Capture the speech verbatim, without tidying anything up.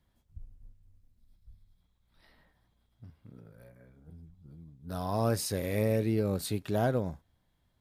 No, en serio, sí, claro.